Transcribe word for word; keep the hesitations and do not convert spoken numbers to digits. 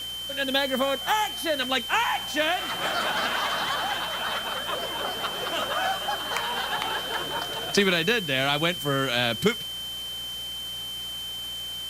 On the microphone, action! I'm like, action! See what I did there? I went for uh, poop.